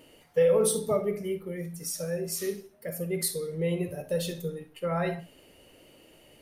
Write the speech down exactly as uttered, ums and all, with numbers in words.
They also publicly criticized Catholics who remained attached to their tribe.